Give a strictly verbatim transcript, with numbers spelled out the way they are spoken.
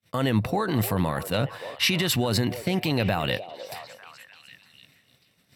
unimportant for Martha. She just wasn't thinking about it.